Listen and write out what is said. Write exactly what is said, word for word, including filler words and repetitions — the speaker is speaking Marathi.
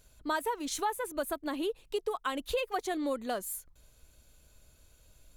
माझा विश्वासच बसत नाही की तू आणखी एक वचन मोडलंस.